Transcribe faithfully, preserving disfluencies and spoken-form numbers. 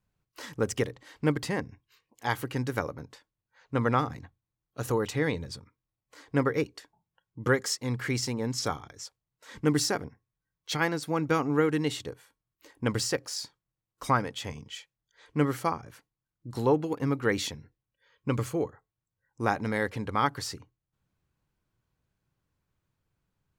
Let's get it. Number ten, African development. Number nine, authoritarianism. Number eight, BRICS increasing in size. Number seven, China's One Belt and Road Initiative. Number six, climate change. Number five, global immigration. Number four, Latin American democracy.